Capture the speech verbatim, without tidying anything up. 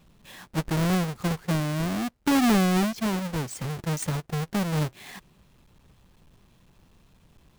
Một cái luồng không khí tươi mới trong buổi sáng thứ sáu cuối tuần này.